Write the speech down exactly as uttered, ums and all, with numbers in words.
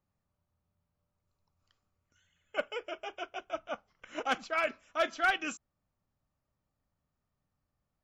I tried. I tried to.